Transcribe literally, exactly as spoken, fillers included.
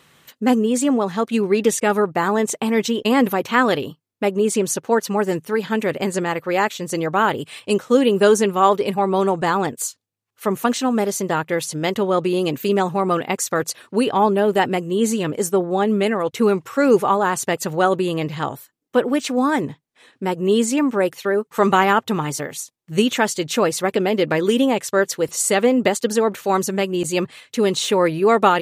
Magnesium will help you rediscover balance, energy, and vitality. Magnesium supports more than three hundred enzymatic reactions in your body, including those involved in hormonal balance. From functional medicine doctors to mental well-being and female hormone experts, we all know that magnesium is the one mineral to improve all aspects of well-being and health. But which one? Magnesium Breakthrough from Bioptimizers, the trusted choice recommended by leading experts with seven best-absorbed forms of magnesium to ensure your body